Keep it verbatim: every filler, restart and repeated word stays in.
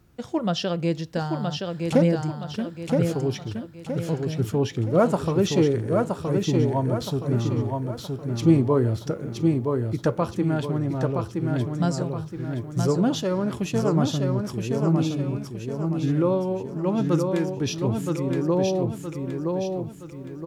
בחול מאשר הגדג'ט המיידי. כן, בפירוש כן. בפירוש כן. ואז אחרי ש... ואז אחרי ש... נורא מבסוט מה... תשמעי, בואי, תשמעי, בואי. התהפכתי מאה ושמונים מעלות. מה זה אומר? זה אומר שהיום אני חושב על מה שאני רוצה. לא מבזבז בשלוף. לא מבזבז בשלוף.